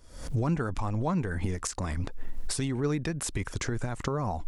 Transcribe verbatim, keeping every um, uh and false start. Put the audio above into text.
"Wonder upon wonder," he exclaimed. "So you really did speak the truth after all."